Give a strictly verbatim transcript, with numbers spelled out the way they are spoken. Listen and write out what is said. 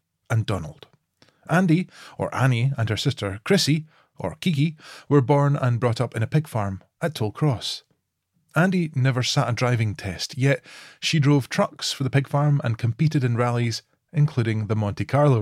and Donald. Andy, or Annie, and her sister Chrissy, or Kiki, were born and brought up in a pig farm at Tollcross. Andy never sat a driving test, yet she drove trucks for the pig farm and competed in rallies, including the Monte Carlo